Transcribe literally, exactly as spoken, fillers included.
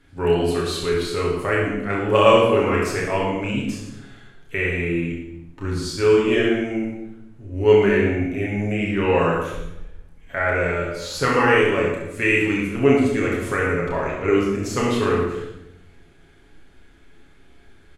roles are switched. So if I, I love when, like, say, I'll meet a Brazilian woman in New York at a semi, like, vaguely, it wouldn't just be like a friend at a party, but it was in some sort of